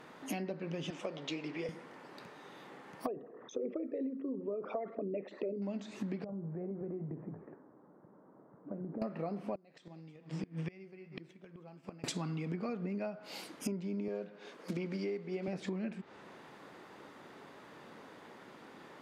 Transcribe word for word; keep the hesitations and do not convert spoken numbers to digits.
and the preparation for the J D P I. Right. So if I tell you to work hard for next ten months, it becomes very, very difficult. But we cannot run for next one year. It's very, very difficult to run for next one year, because being a engineer, B B A, B M S student,